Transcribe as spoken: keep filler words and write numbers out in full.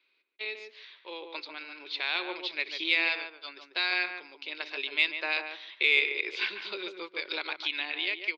o consumen mucha agua, mucha energía, dónde están, como quién las alimenta, eh, son todos estos, la maquinaria que